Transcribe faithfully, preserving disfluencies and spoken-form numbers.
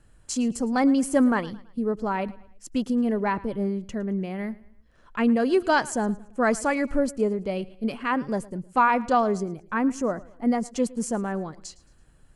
"To you to lend me some money," he replied, speaking in a rapid and determined manner. "I know you've got some, for I saw your purse the other day, and it hadn't less than five dollars in it, I'm sure, and that's just the sum I want."